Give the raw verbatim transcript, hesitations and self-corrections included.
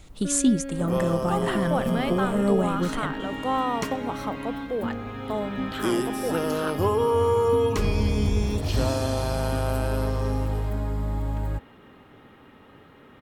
He seized the young girl by the hand and bore her away with him. แล้วก็ตรงหัวเข่าก็ปวดตรงเท้าก็ปวดค่ะ